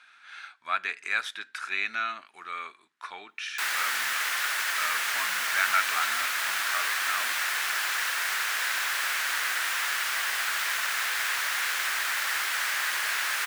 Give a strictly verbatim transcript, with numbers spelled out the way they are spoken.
war der erste Trainer oder Coach ähm, äh, von Bernhard Langer, von Carlos Navas.